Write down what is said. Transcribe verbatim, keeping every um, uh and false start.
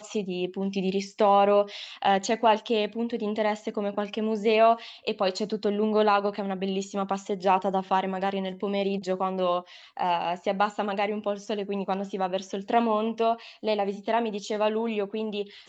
di punti di ristoro, eh, c'è qualche punto di interesse come qualche museo e poi c'è tutto il lungolago che è una bellissima passeggiata da fare magari nel pomeriggio quando eh, si abbassa magari un po' il sole, quindi quando si va verso il tramonto. Lei la visiterà, mi diceva a luglio, quindi